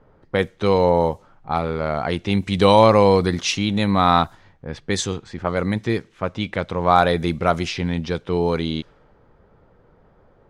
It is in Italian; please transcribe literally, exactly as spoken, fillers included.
rispetto al, ai tempi d'oro del cinema. Eh, spesso si fa veramente fatica a trovare dei bravi sceneggiatori